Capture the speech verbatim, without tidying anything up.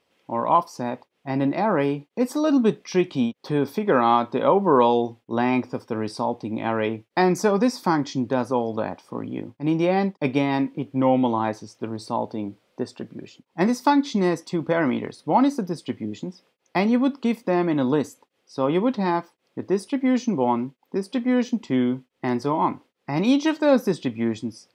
or offset. And in array, it's a little bit tricky to figure out the overall length of the resulting array. And so this function does all that for you. And in the end, again, it normalizes the resulting distribution. And this function has two parameters. One is the distributions, and you would give them in a list. So you would have the distribution one, distribution two, and so on. And each of those distributions